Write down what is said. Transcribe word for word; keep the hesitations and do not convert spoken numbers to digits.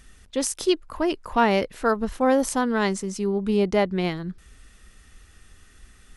Just keep quite quiet, for before the sun rises you will be a dead man.